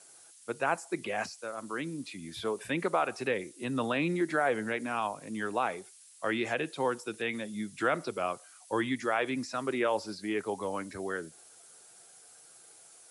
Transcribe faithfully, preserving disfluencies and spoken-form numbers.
But that's the guest that I'm bringing to you. So think about it today. In the lane you're driving right now in your life, are you headed towards the thing that you've dreamt about, or are you driving somebody else's vehicle going to where